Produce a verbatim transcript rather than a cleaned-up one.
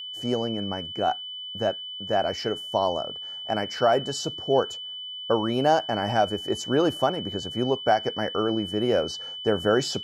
feeling in my gut that that I should have followed. And I tried to support Arena, and I have, if it's really funny because if you look back at my early videos, they're very supportive.